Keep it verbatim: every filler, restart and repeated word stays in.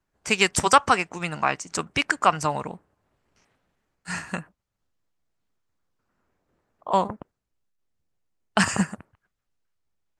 되게 조잡하게 꾸미는 거 알지? 좀 B급 감성으로. 어,